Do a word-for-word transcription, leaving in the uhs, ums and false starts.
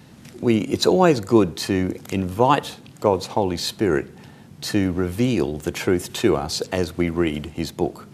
We, it's always good to invite God's Holy Spirit to reveal the truth to us as we read his book.